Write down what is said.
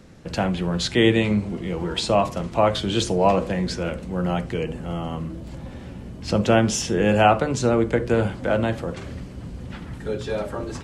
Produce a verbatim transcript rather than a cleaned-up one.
At times we weren't skating, we, you know, we were soft on pucks. There's just a lot of things that were not good. Um, sometimes it happens. Uh, we picked a bad night for it. Coach, uh, from this